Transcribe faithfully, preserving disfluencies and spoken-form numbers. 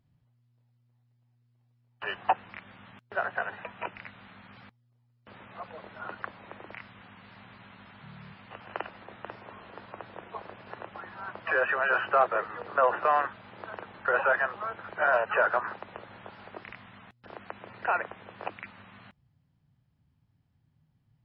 Sana sana. Jess, you want to just stop at Millstone for a second? Uh, check them. Copy.